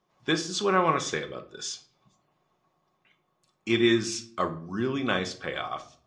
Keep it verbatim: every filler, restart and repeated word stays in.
This is what I want to say about this. It is a really nice payoff.